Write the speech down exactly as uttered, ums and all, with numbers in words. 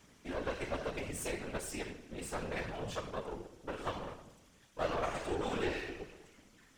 يلا كده به السيد المسيح يسميه شربته بالخمر. فأنا راح تقول